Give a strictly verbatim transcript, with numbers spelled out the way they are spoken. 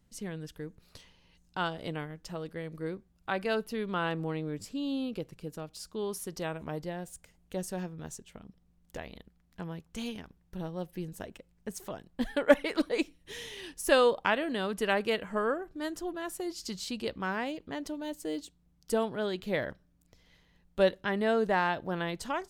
here in this group, uh, in our Telegram group. I go through my morning routine, get the kids off to school, sit down at my desk. Guess who I have a message from? Diane. I'm like, damn, but I love being psychic. It's fun, right? Like, so I don't know. Did I get her mental message? Did she get my mental message? Don't really care. But I know that when I talk